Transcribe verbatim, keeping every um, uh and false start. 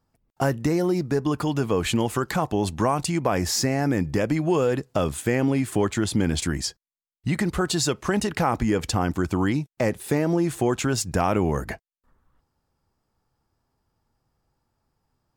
A daily biblical devotional for couples brought to you by Sam and Debbie Wood of Family Fortress Ministries. You can purchase a printed copy of Time for Three at family fortress dot org.